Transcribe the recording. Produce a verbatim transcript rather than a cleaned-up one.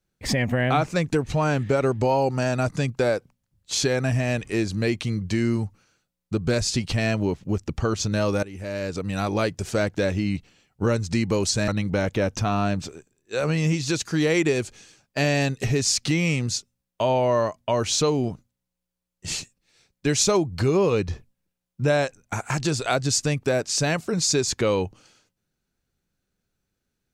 San Fran? I think they're playing better ball, man. I think that Shanahan is making do the best he can with, with the personnel that he has. I mean, I like the fact that he runs Deebo Samuel running back at times. I mean, he's just creative, and his schemes are are so they're so good that I just I just think that San Francisco